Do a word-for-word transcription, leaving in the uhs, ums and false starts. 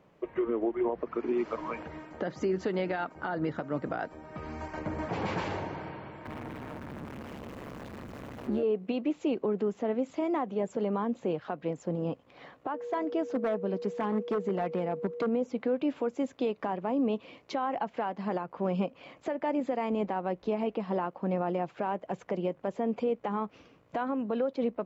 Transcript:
जो है वो भी वहाँ पर कर रही है कार्रवाई। तफसील सुनिएगा आलमी खबरों के बाद। ये बीबीसी उर्दू सर्विस है। नादिया सुलेमान से खबरें सुनिए। पाकिस्तान के सूबे बलूचिस्तान के जिला डेरा बुगटी में सिक्योरिटी फोर्सेस की एक कार्रवाई में चार अफराद हलाक हुए हैं। सरकारी ज़राए ने दावा किया है कि हलाक होने वाले अफराद अस्करियत पसंद थे। ताहम बलोच